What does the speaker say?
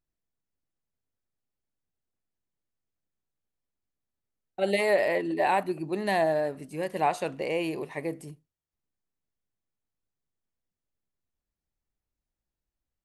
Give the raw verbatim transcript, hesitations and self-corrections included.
اللي هي اللي قعدوا يجيبوا لنا فيديوهات العشر دقايق والحاجات دي.